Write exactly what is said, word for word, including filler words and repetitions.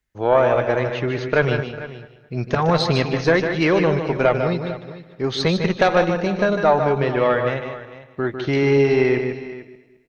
Vó, ela garantiu isso pra mim. Então, assim, apesar de eu não me cobrar muito, eu sempre estava ali tentando dar o meu melhor, né? Porque